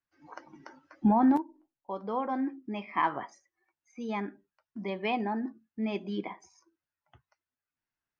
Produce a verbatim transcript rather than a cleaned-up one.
Mono odoron ne havas, sian devenon ne diras.